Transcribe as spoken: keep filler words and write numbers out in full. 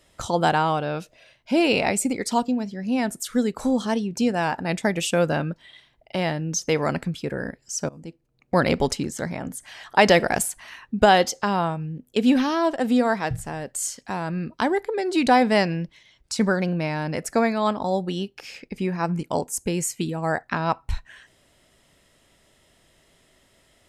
call that out of, hey, I see that you're talking with your hands. It's really cool. How do you do that? And I tried to show them, and they were on a computer, so they weren't able to use their hands. I digress. But um, if you have a V R headset, um, I recommend you dive in to Burning Man. It's going on all week if you have the AltSpace V R app.